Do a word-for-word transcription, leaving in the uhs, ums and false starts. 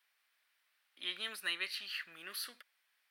Jedním z největších minusů